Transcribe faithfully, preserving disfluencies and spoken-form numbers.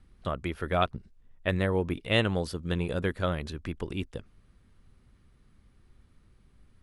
not be forgotten, and there will be animals of many other kinds if people eat them.